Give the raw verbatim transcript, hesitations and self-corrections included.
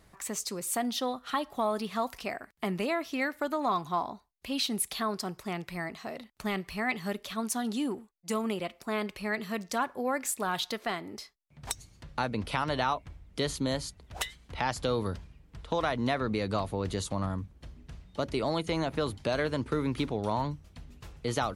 access to essential, high-quality health care, and they are here for the long haul. Patients count on Planned Parenthood. Planned Parenthood counts on you. Donate at planned parenthood dot org slash defend. I've been counted out, dismissed, passed over, told I'd never be a golfer with just one arm. But the only thing that feels better than proving people wrong is out